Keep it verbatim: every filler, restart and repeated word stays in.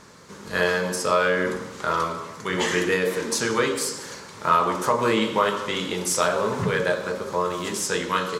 And so um, we will be there for two weeks. Uh, we probably won't be in Salem where that leper colony is, so you won't get